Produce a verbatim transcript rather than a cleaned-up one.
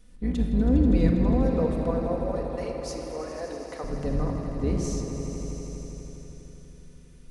You'd have known me a mile off by my white legs if I hadn't covered them up with this.